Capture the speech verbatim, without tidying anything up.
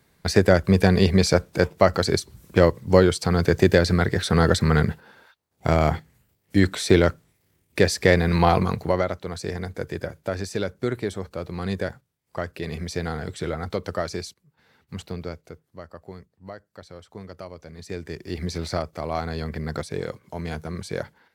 sitä, että miten ihmiset, että vaikka siis jo voi just sanoa, että itse esimerkiksi on aika semmoinen ää, yksilökeskeinen maailmankuva verrattuna siihen, että itse, tai siis sille, että pyrkii suhtautumaan itse kaikkiin ihmisiin aina yksilönä. Totta kai siis musta tuntuu, että vaikka, kuin, vaikka se olisi kuinka tavoite, niin silti ihmisillä saattaa olla aina jonkinnäköisiä omia tämmöisiä